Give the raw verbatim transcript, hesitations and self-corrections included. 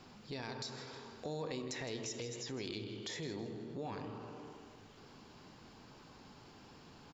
Yet, all it takes is three, two, one.